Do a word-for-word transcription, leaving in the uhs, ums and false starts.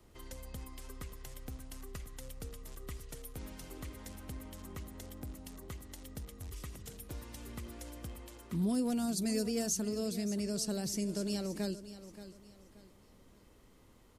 Muy buenos mediodías, saludos, bienvenidos a la sintonía local.